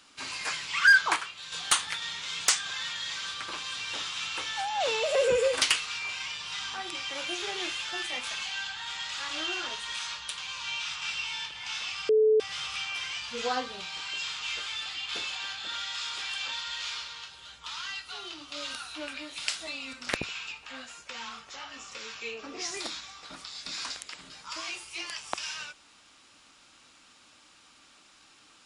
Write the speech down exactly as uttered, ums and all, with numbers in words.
Oye, ¿para qué son las cosas? Ah, no, no, igual bien.